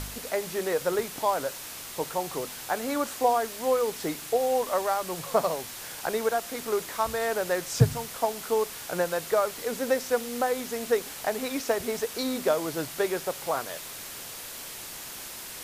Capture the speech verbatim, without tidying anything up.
engineer, the lead pilot for Concorde, and he would fly royalty all around the world. And he would have people who would come in and they'd sit on Concorde and then they'd go. It was this amazing thing. And he said his ego was as big as the planet.